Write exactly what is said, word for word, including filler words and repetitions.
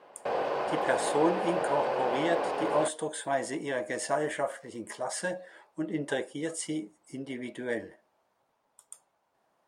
Die Person inkorporiert die Ausdrucksweise ihrer gesellschaftlichen Klasse und integriert sie individuell.